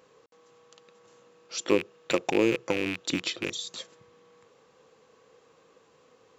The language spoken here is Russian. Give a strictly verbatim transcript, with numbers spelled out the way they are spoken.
что такое аутентичность